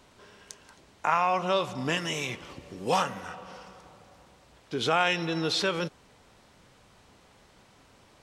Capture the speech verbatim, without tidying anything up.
Out of many, one. Designed in the seventeenth